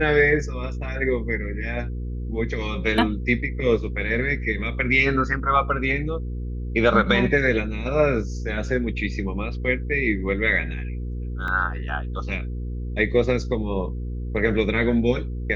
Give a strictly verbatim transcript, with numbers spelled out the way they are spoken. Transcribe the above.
vez o haz algo, pero ya mucho del típico superhéroe que va perdiendo, siempre va perdiendo y de Ujú. repente de la nada se hace muchísimo más fuerte y vuelve a ganar. Y dices, ah, ya. O sea, hay cosas como, por ejemplo, Dragon Ball, que